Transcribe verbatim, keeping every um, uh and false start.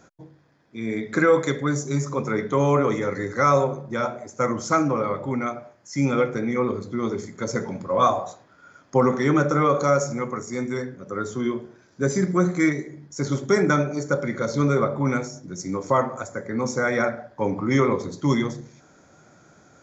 Eh, creo que pues es contradictorio y arriesgado ya estar usando la vacuna sin haber tenido los estudios de eficacia comprobados. Por lo que yo me atrevo acá, señor presidente, a través suyo, decir pues que se suspendan esta aplicación de vacunas de Sinopharm hasta que no se haya concluido los estudios